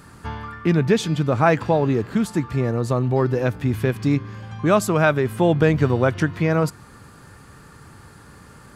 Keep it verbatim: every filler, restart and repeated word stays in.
In addition to the high-quality acoustic pianos on board the F P fifty, we also have a full bank of electric pianos.